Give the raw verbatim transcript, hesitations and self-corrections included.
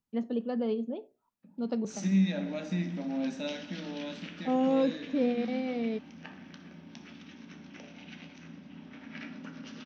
¿Y las películas de Disney? ¿No te gustan? Sí, algo así, como esa que hubo hace tiempo Ok. de...